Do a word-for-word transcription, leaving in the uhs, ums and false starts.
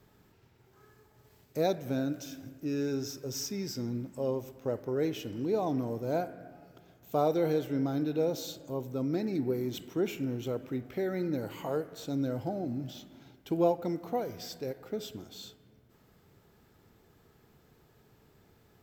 Advent is a season of preparation. We all know that. Father has reminded us of the many ways parishioners are preparing their hearts and their homes to welcome Christ at Christmas.